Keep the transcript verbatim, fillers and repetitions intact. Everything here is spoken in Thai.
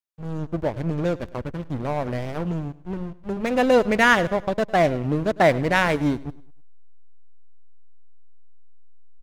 มึงกูบอกให้มึงเลิกกับเขาไปตั้งกี่รอบแล้วมึงมึงมึงแม่งก็เลิกไม่ได้เพราะเขาจะแต่งมึงก็แต่งไม่ได้อีก